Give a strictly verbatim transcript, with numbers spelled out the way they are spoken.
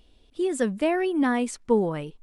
He is a very nice boy.